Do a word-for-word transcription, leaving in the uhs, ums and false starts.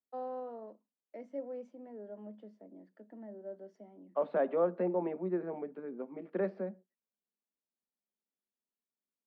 Oh, ese Wii sí me duró muchos años, creo que me duró doce años. O sea, yo tengo mi Wii desde, desde dos mil trece